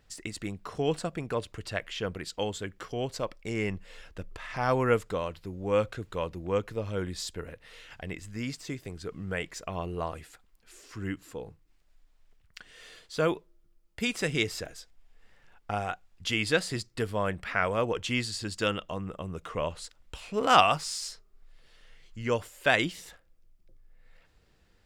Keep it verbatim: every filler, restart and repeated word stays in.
It's being caught up in God's protection, but it's also caught up in the power of God, the work of God, the work of the Holy Spirit. And it's these two things that makes our life fruitful. So Peter here says, uh, Jesus, his divine power, what Jesus has done on, on the cross, plus your faith